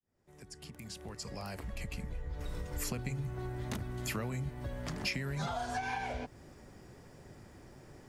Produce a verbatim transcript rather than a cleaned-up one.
That's keeping sports alive and kicking. Flipping, throwing, cheering.